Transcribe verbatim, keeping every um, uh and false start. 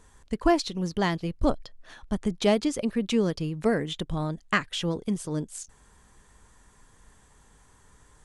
The question was blandly put, but the judge's incredulity verged upon actual insolence.